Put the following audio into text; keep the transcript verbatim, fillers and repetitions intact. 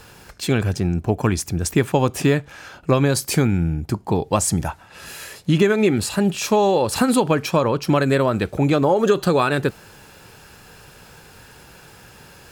칭을 가진 보컬리스트입니다. 스티브 포버트의 러메어스 튠 듣고 왔습니다. 이계명님, 산초, 산소 벌초하러 주말에 내려왔는데 공기가 너무 좋다고 아내한테